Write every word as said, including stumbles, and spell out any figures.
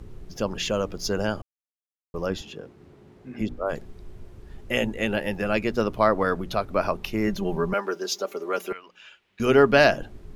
Just tell them to shut up and sit down. Relationship. Mm-hmm. He's right. And, and, and then I get to the part where we talk about how kids will remember this stuff for the rest of their life, good or bad.